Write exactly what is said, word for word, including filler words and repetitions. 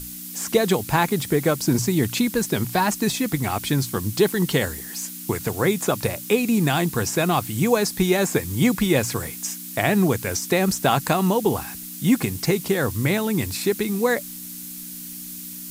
Schedule package pickups and see your cheapest and fastest shipping options from different carriers, with rates up to eighty-nine percent off U S P S and U P S rates. And with the Stamps dot com mobile app, you can take care of mailing and shipping where